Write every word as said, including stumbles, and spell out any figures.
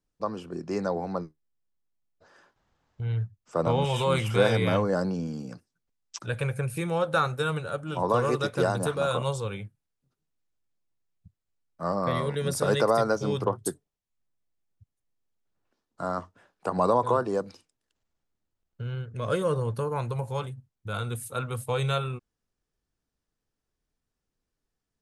ده مش بايدينا وهم. مم. فانا هو مش موضوع مش اجباري فاهم اوي يعني. يعني. لكن كان في مواد عندنا من قبل موضوع القرار ده غتت كانت يعني احنا بتبقى خ... نظري. كان يقول اه لي من مثلا ساعتها بقى اكتب لازم تروح كود. تك... اه. طب ما ده اه. مقالي يا ابني. مم. ما ايوه، ده طبعا ده مقالي، ده عندي في قلب فاينل.